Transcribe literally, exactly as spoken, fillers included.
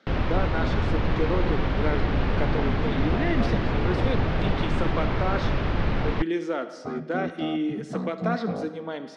Да, наша все-таки родина, граждане, которыми мы являемся, происходит некий саботаж мобилизации, да, и саботажем занимаемся